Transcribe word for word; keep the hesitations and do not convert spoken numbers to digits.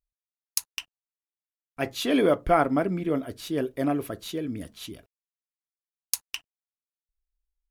Achiel ewi apar mar milion achiel en aluf achiel mia achiel.